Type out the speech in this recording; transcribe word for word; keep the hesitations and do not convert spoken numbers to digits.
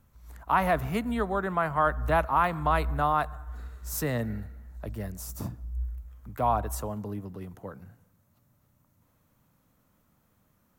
I have hidden your word in my heart that I might not sin against God. It's so unbelievably important.